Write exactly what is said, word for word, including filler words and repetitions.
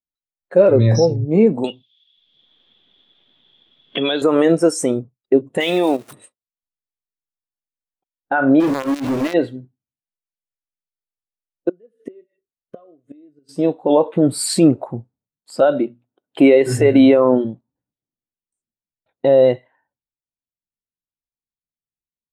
Cara, Também é assim. comigo é mais ou menos assim. Eu tenho amigo, amigo mesmo. Eu devo ter, talvez, assim, eu coloque uns cinco, sabe? Que aí Uhum. seriam. É,